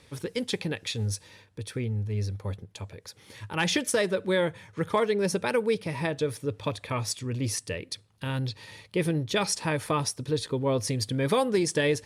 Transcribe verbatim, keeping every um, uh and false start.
of the interconnections between these important topics. And I should say that we're recording this about a week ahead of the podcast release date. And given just how fast the political world seems to move on these days,